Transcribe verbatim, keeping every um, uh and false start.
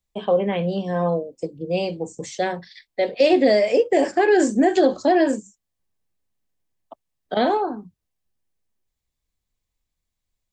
في حوالين عينيها وفي الجناب وفي وشها. طب ايه ده، ايه ده، خرز نزل خرز. اه.